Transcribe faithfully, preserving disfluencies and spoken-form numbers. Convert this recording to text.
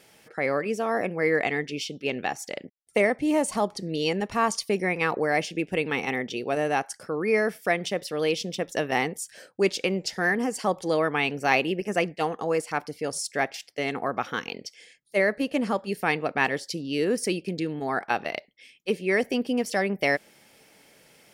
priorities are and where your energy should be invested. Therapy has helped me in the past figuring out where I should be putting my energy, whether that's career, friendships, relationships, events, which in turn has helped lower my anxiety because I don't always have to feel stretched thin or behind. Therapy can help you find what matters to you so you can do more of it. If you're thinking of starting therapy,